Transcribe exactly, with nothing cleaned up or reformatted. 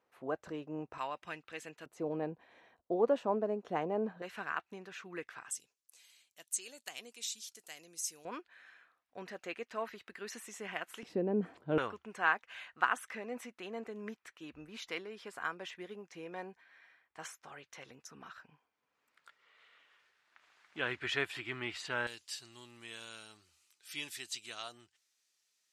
Vorträgen, PowerPoint-Präsentationen oder schon bei den kleinen Referaten in der Schule quasi. Erzähle deine Geschichte, deine Mission. Und Herr Tegethoff, ich begrüße Sie sehr herzlich. Schönen Hallo. Guten Tag. Was können Sie denen denn mitgeben? Wie stelle ich es an, bei schwierigen Themen das Storytelling zu machen? Ja, ich beschäftige mich seit nunmehr vierundvierzig Jahren